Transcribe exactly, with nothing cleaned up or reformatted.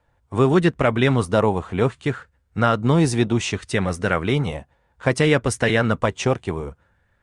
выводит проблему здоровых легких на одной из ведущих тем оздоровления, хотя я постоянно подчеркиваю,